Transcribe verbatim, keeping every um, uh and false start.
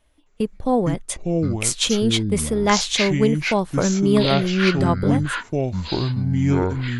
A poet, a poet exchanged the celestial windfall for a meal in a new doublet.